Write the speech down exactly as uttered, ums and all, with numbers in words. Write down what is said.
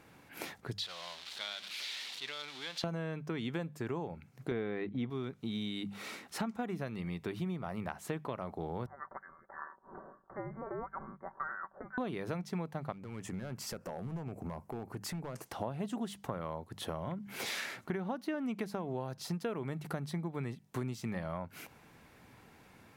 그렇죠. 그러니까 이런 우연찮은 또 이벤트로 그 이분 이 삼팔이사님이 또 힘이 많이 났을 거라고. 예상치 못한 감동을 주면 진짜 너무너무 고맙고 그 친구한테 더 해주고 싶어요. 그쵸? 그리고 허지연님께서 와 진짜 로맨틱한 친구분이시네요.